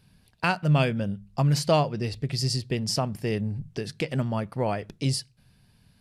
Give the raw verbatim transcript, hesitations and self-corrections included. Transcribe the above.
At the moment, I'm going to start with this because this has been something that's getting on my gripe, is